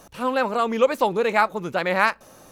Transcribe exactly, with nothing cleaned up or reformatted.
ทางโรงแรมของเรามีรถไปส่งด้วยนะครับคนสนใจไหมฮะ